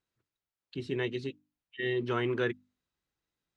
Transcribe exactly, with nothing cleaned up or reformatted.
किसी ना किसी में जॉइन कर